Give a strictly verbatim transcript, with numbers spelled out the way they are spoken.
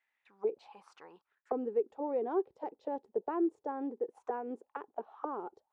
rich history, from the Victorian architecture to the bandstand that stands at the heart